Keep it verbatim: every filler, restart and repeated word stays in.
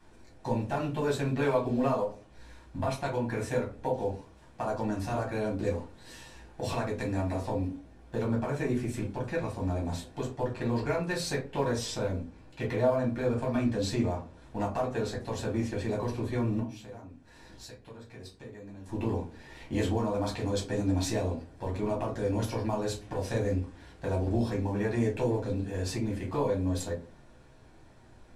Con tanto desempleo acumulado, basta con crecer poco para comenzar a crear empleo. Ojalá que tengan razón, pero me parece difícil. ¿Por qué razón además? Pues porque los grandes sectores eh, que creaban empleo de forma intensiva, una parte del sector servicios y la construcción, no serán sectores que despeguen en el futuro. Y es bueno además que no despeguen demasiado, porque una parte de nuestros males proceden de la burbuja inmobiliaria y de todo lo que eh, significó en nuestra